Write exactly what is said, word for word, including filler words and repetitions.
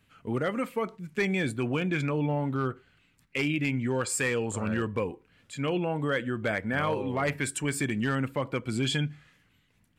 or whatever the fuck the thing is, the wind is no longer aiding your sails right. on your boat. It's no longer at your back. Now oh. life is twisted and you're in a fucked up position.